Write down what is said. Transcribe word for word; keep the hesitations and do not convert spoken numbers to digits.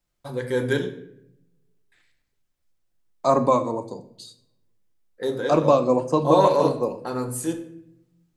واحدة كده دل. أربع غلطات. ايه ده، ايه أربع الأرض؟ غلطات بأربع حروف اه اه غلط. انا نسيت.